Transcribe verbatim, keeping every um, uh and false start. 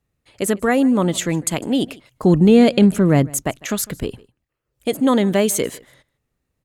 is a brain monitoring technique called near-infrared spectroscopy. It's non-invasive.